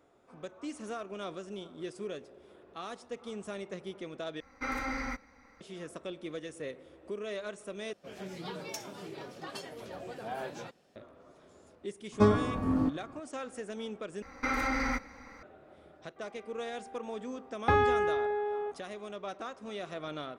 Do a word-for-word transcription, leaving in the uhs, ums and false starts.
बत्तीस हज़ार गुना वज़नी ये सूरज आज तक की इंसानी तहकीक के मुताबिक शीशे सकल की वजह से कुर्रे अर्ज़ समेत इसकी शुआएं लाखों साल से ज़मीन पर जिंदा, हत्ता के कुर्रे अर्ज़ पर मौजूद तमाम जानदार, चाहे वो नबातात हों या हैवानात,